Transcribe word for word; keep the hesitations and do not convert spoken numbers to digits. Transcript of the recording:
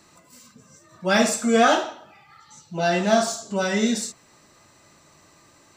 y square minus twice